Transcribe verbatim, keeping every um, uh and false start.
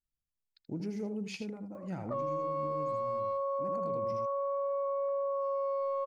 Ucuz yollu bir şeyler daha. Ya ucuz yol diyoruz da hani ne kadar ucuz?